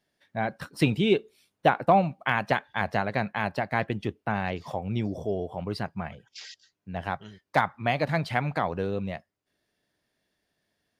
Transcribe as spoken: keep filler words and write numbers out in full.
นะสิ่งที่จะต้องอาจจะอาจจะแล้วกันอาจจะกลายเป็นจุดตายของนิวโคของบริษัทใหม่นะครับกับแม้กระทั่งแชมป์เก่าเดิมเนี่ย